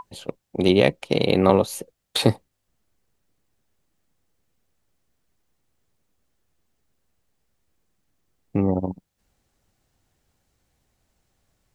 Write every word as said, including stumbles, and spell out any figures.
Eso, diría que no lo sé. No.